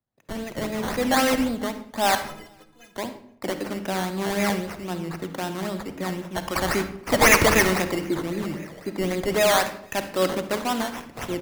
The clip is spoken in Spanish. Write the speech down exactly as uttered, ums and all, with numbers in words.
En, en este laberinto, cada tiempo, creo que son cada nueve años, si mal no estoy, cada nueve o siete años, una cosa así, se tiene que hacer un sacrificio niño. Si tienen que llevar catorce personas, siete